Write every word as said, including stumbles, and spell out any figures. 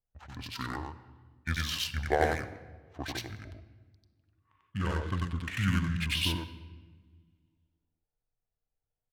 This is, uh, it is invaluable for some people. Yeah, I think the key that you just said